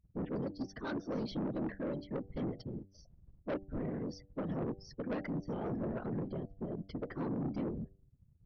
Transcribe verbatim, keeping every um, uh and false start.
Such as consolation would encourage her penitence, what prayers, what hopes would reconcile her on her deathbed to the common doom.